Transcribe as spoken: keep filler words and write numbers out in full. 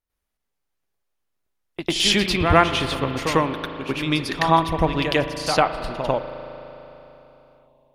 It's shooting branches from the trunk, which means it can't properly get sap to the top.